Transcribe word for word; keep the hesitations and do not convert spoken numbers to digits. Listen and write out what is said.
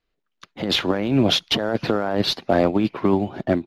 His reign was characterized by a weak rule and